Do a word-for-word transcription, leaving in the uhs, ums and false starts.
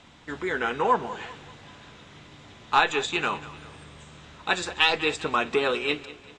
Your beer. Now, normally, I just, you know, I just add this to my daily intake.